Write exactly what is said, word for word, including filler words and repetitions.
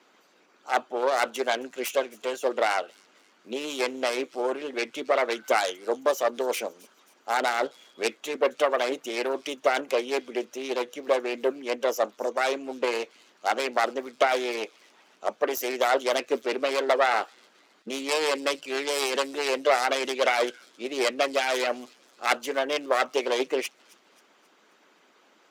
அப்போ அர்ஜுனன் கிருஷ்ணர்கிட்ட சொல்றார், நீ என்னை போரில் வெற்றி பெற வைத்தாய், ரொம்ப சந்தோஷம். ஆனால் வெற்றி பெற்றவனை தேரோட்டித்தான் கையை பிடித்து இறக்கிவிட வேண்டும் என்ற சம்பிரதாயம் உண்டே, அதை மறந்துவிட்டாயே. அப்படி செய்தால் எனக்கு பெருமை அல்லவா? நீயே என்னை கீழே இறங்கு என்று ஆணையிடுகிறாய், இது என்ன நியாயம்? அர்ஜுனனின் வார்த்தைகளை கிருஷ்ண